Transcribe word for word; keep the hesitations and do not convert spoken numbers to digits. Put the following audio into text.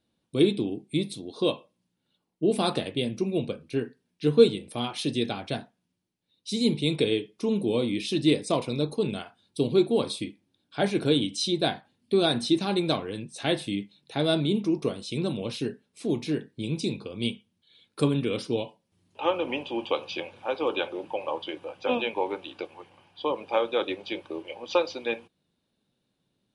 围堵与阻吓无法改变中共本质，只会引发世界大战。习近平给中国与世界造成的困难总会过去，还是可以期待对岸其他领导人采取台湾民主转型的模式，复制宁静革命。柯文哲说，台湾的民主转型还是有两个人功劳最大，蒋经国跟李登辉，所以我们台湾叫宁静革命。我们三十年